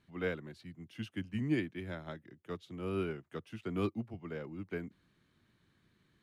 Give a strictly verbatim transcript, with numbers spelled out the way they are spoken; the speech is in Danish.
upopulær, eller man siger, den tyske linje i det her har gjort, sådan noget, gjort Tyskland noget upopulær ude blandt